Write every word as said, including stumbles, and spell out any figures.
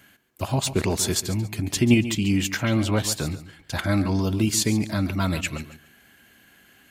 The hospital system continued to use Transwestern to handle the leasing and management.